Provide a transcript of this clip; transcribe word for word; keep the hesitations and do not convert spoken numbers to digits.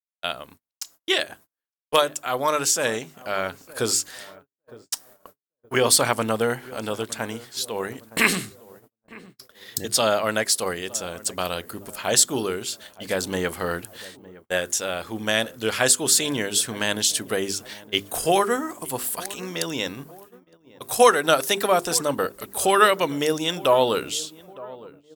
Um, yeah. But I wanted to say, because uh, we also have another another tiny story. It's uh, our next story. It's uh, it's about a group of high schoolers. You guys may have heard that uh, who man the high school seniors who managed to raise a quarter of a fucking million. A quarter. No, think about this number. A quarter of a million dollars